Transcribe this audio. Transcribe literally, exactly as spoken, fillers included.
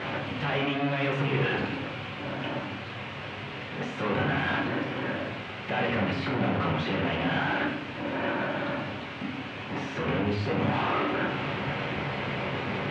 タイミングが良すぎる。そうだな、誰かが仕組んだのかもしれないな。それにしても